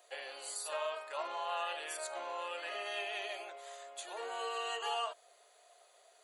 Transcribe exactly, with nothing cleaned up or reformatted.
of God is calling to